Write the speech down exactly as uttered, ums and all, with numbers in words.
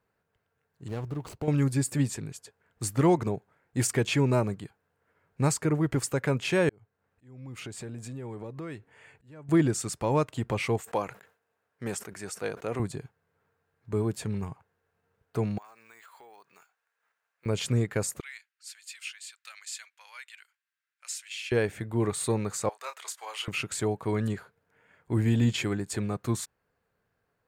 Я вдруг вспомнил действительность, вздрогнул и вскочил на ноги. Наскоро выпив стакан чаю и умывшись оледенелой водой, я вылез из палатки и пошел в парк, место, где стоят орудия. Было темно, туманно и холодно. Ночные костры, светившиеся там и сям по лагерю, освещая фигуры сонных солдат, расположившихся около них, увеличивали темноту.